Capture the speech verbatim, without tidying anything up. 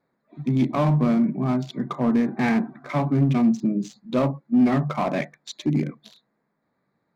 The album was recorded at Calvin Johnson's Dub Narcotic Studios.